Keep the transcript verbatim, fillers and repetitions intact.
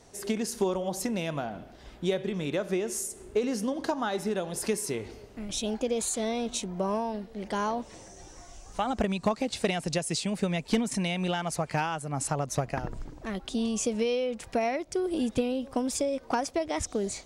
que eles foram ao cinema. E a primeira vez, eles nunca mais irão esquecer. Achei interessante, bom, legal. Fala pra mim, qual que é a diferença de assistir um filme aqui no cinema e lá na sua casa, na sala da sua casa? Aqui você vê de perto e tem como você quase pegar as coisas.